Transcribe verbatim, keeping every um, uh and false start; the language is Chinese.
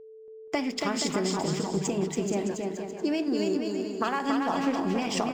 但是长时间的话，我是不建议推荐的，因为你麻辣烫老是里面少